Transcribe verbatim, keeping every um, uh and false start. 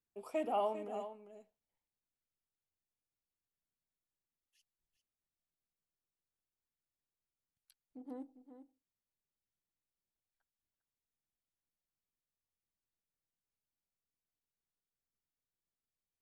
Mujer a hombre. hombre. Ujú, ujú.